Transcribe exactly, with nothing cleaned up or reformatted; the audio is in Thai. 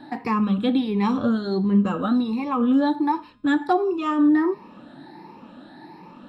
อากาศมันก็ดีนะเออมันแบบว่ามีให้เราเลือกเนาะน้ำต้มยำน้ำ